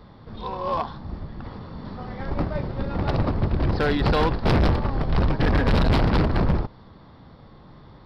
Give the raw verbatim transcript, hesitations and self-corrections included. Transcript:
Oh. So are you sold?